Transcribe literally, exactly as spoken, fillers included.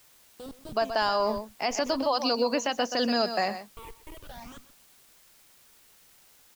बताओ, ऐसा तो बहुत लोगों के साथ असल में होता है।